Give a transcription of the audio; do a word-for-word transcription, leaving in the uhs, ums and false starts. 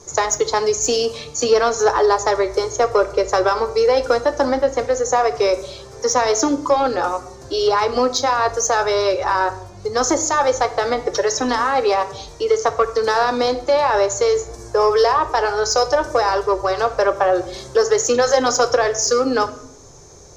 están escuchando y sí siguieron las advertencias porque salvamos vida. Y con esta tormenta siempre se sabe que, tú sabes, es un cono y hay mucha, tú sabes, uh, no se sabe exactamente, pero es una área y desafortunadamente a veces dobla. Para nosotros fue algo bueno, pero para los vecinos de nosotros al sur no